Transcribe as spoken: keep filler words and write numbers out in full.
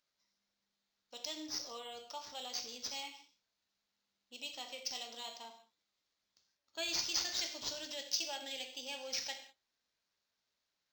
Buttons और कफ वाला sleeves है, ये भी काफ़ी अच्छा लग रहा था। पर इसकी सबसे खूबसूरत जो अच्छी बात मुझे लगती है वो इसका